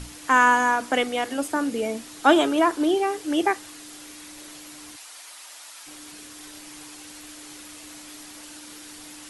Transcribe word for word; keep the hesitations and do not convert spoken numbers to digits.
a premiarlos también. Oye, mira, mira, mira.